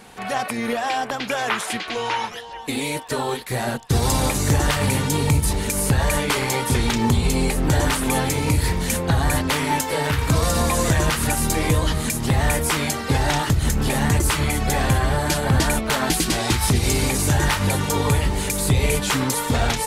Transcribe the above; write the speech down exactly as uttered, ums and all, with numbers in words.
Когда ты рядом, даришь тепло. И только тонкая нить соединит нас двоих. А этот город застыл для тебя, для тебя. Пусть найти за тобой все чувства.